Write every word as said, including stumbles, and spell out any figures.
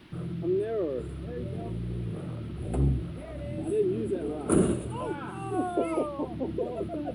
Come there or? There you go. I didn't use that rock. Oh! Oh!